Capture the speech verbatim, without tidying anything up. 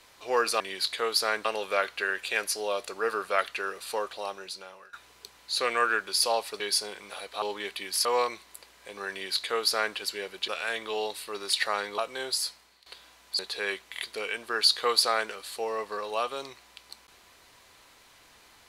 horizontal, use cosine tunnel vector, cancel out the river vector of four kilometers an hour. So in order to solve for the adjacent and the hypotenuse, we have to use S O A, and we're going to use cosine because we have the angle for this triangle hypotenuse. So take the inverse cosine of four over eleven,